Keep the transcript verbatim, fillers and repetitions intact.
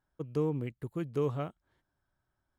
ᱫᱚ ᱢᱤᱫ ᱴᱩᱠᱩᱡ ᱫᱚ ᱦᱟᱸᱜ